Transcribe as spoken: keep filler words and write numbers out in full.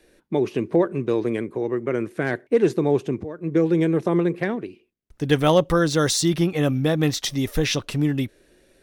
most important building in Cobourg, but in fact, it is the most important building in Northumberland County. The developers are seeking an amendment to the official community